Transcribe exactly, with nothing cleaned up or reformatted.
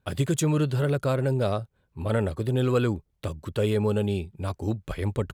అధిక చమురు ధరల కారణంగా మన నగదు నిల్వలు తగ్గుతాయేమోనని నాకు భయం పట్టుకుంది.